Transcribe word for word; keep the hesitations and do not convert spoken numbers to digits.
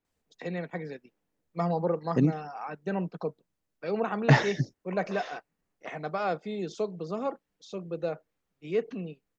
مستحيل نعمل حاجه زي دي مهما مر إن- مهما عدينا من تقدم. فيقوم راح عامل لك ايه؟ يقول لك لا، احنا بقى في ثقب ظهر، الثقب ده بيتني